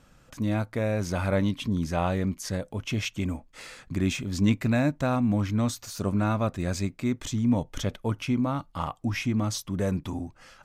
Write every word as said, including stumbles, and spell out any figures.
nějaké zahraniční zájemce o češtinu. Když vznikne ta možnost srovnávat jazyky přímo před očima a ušima studentů